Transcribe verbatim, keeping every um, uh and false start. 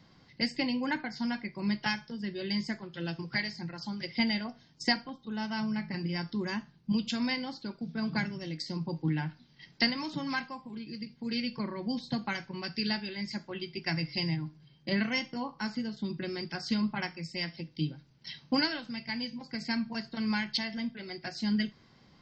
es que ninguna persona que cometa actos de violencia contra las mujeres en razón de género sea postulada a una candidatura, mucho menos que ocupe un cargo de elección popular. Tenemos un marco jurídico robusto para combatir la violencia política de género. El reto ha sido su implementación para que sea efectiva. Uno de los mecanismos que se han puesto en marcha es la implementación del